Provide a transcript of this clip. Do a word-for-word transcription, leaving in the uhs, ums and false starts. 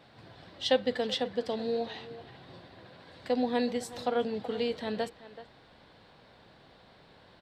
شاب كان شاب طموح كمهندس، تخرج من كلية هندسة